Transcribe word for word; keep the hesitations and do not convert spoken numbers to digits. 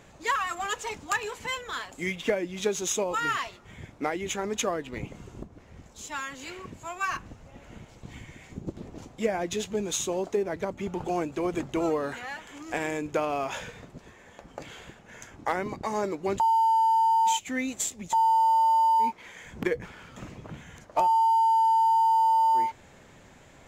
Yeah, I want to take. Why you famous? You you just assaulted Why? me. Now you're trying to charge me. Charge you for what? Yeah, I just been assaulted. I got people going door to door, oh, yeah? mm-hmm. and uh, I'm on one streets. The, uh,